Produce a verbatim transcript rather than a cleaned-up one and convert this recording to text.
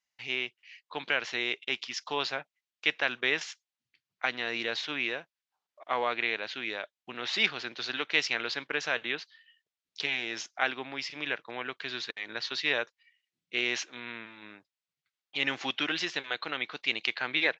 eh, comprarse X cosa que tal vez añadir a su vida o agregar a su vida unos hijos. Entonces lo que decían los empresarios, que es algo muy similar como lo que sucede en la sociedad, es mm, en un futuro el sistema económico tiene que cambiar.